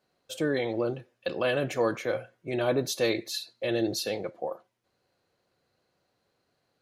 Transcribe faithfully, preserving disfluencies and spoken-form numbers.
Manchester, England, Atlanta, Georgia, United States, and in Singapore.